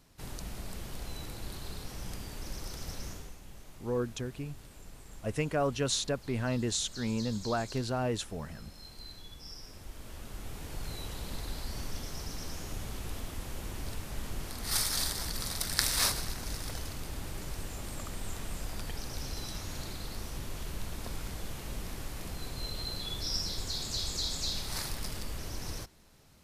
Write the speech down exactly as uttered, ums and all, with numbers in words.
roared Turkey. I think I'll just step behind his screen and black his eyes for him.